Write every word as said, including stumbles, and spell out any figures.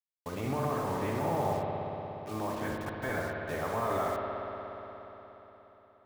Unimos, nos reunimos, no sé, espera, llegamos a hablar.